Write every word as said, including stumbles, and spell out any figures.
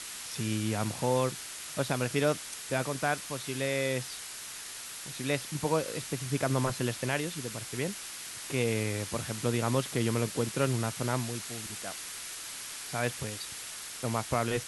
Si a lo mejor... O sea, me refiero... Te voy a contar posibles... Posibles... Un poco especificando más el escenario, si te parece bien. Que, por ejemplo, digamos que yo me lo encuentro en una zona muy pública. ¿Sabes? Pues lo más probable es